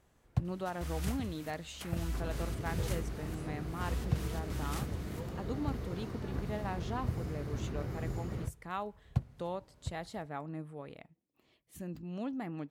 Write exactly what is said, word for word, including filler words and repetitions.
nu doar românii, dar și un călător francez pe nume Marc Dujardin aduc mărturii cu privire la jafurile rușilor care confiscau tot ceea ce aveau nevoie. Sunt mult mai multe